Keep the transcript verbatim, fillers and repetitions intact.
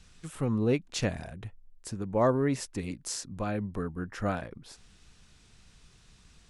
from Lake Chad to the Barbary States by Berber tribes.